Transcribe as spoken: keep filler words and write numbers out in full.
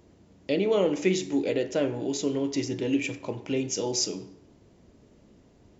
Anyone on Facebook at that time will also notice the deluge of complaints also.